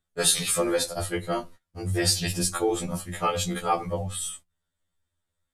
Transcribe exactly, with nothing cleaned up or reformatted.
östlich von Westafrika und westlich des Großen Afrikanischen Grabenbruchs.